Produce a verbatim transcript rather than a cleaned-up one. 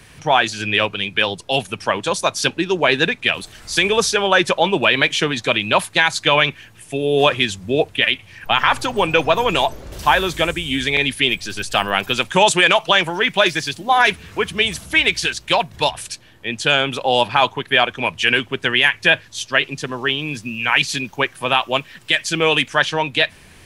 prizes in the opening build of the Protoss. That's simply the way that it goes. Single assimilator on the way. Make sure he's got enough gas going for his warp gate. I have to wonder whether or not Tyler's going to be using any Phoenixes this time around, because of course we are not playing for replays. This is live, which means Phoenixes got buffed in terms of how quick they are to come up. Janook with the reactor, straight into Marines, nice and quick for that one. Get some early pressure on, get